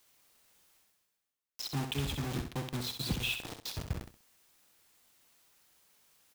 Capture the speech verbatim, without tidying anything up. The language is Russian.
Смотреть Мэри Поппинс возвращается.